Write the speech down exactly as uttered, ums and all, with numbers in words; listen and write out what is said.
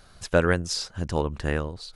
His veterans had told him tales.